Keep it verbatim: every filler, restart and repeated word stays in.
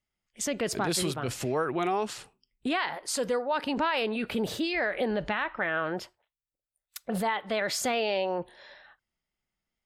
It's a good spot. And this was before it went off? Yeah. So they're walking by and you can hear in the background that they're saying,